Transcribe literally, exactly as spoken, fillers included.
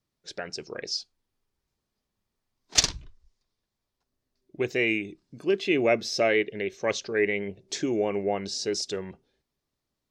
expensive race. With a glitchy website and a frustrating two one one system,